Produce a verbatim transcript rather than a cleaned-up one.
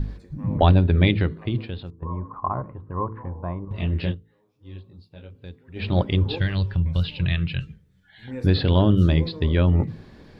One of the major features of the new car is the rotary vane engine used instead of the traditional internal combustion engine. This alone makes the Young